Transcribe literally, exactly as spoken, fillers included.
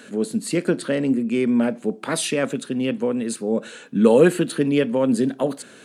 wo es ein Zirkeltraining gegeben hat, wo Passschärfe trainiert worden ist, wo Läufe trainiert worden sind, auch